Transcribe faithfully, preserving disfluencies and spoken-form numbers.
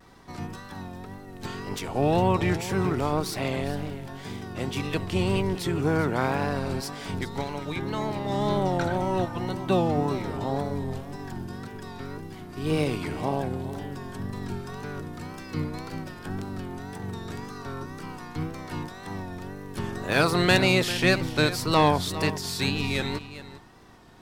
And you hold your true love's hand, and you look into her eyes. You're gonna weep no more. Open the door, you're home. Yeah, you're home. There's many a ship that's lost at sea, and